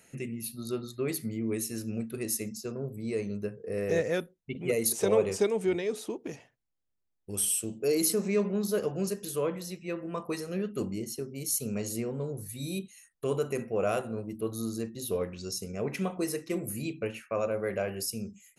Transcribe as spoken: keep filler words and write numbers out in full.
do início dos anos dois mil. Esses muito recentes eu não vi ainda. É, É, eu- o que é a você não, história? você não viu nem o Super? O su- Esse eu vi alguns, alguns episódios e vi alguma coisa no YouTube. Esse eu vi sim, mas eu não vi toda a temporada, não vi todos os episódios, assim. A última coisa que eu vi, para te falar a verdade, assim,